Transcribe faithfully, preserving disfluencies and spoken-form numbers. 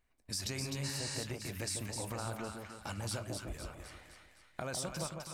Zřejmě se tedy i vesmír ovládl a nezauběl. Ale sotva